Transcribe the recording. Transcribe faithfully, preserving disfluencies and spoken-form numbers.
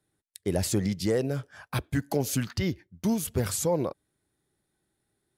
Et la sœur Lydienne a pu consulter douze personnes